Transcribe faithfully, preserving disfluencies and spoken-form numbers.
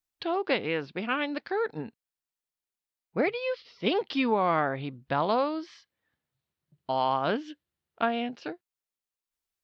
Toga is behind the curtain. "Where do you think you are?" he bellows. "Oz," I answer.